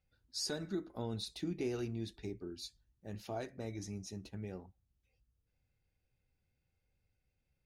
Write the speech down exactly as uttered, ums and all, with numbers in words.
Sun Group owns two daily newspapers and five magazines in Tamil.